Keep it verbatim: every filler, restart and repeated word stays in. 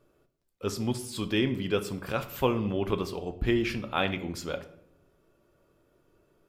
Es muss zudem wieder zum kraftvollen Motor des europäischen Einigungswerks